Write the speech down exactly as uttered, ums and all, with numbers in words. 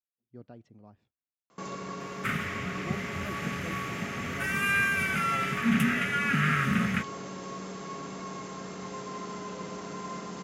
your dating life?